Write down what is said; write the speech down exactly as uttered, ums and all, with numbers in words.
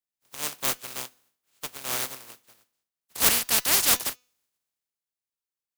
তোমার করার জন্য সবিনয় অনুরোধ জানাচ্ছি। ঘড়ির কাঁটায় যখন